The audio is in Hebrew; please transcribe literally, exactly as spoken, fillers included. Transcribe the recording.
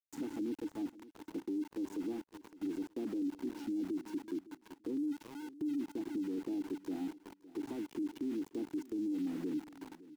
חמש אחת, הפעילות הסבה וזכתה באליפות שנייה ברציפות. אנו ניצחנו באותה התוצאה, אחד שלישי נוסף לסמל המועדון.